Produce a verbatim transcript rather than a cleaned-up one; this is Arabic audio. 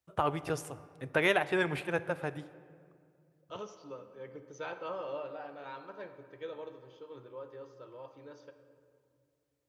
انت عبيط يا اسطى، انت جاي لي عشان المشكله التافهه دي. اصلا يعني كنت ساعات اه اه لا انا عامه كنت كده برضه في الشغل دلوقتي يا اسطى، اللي هو في ناس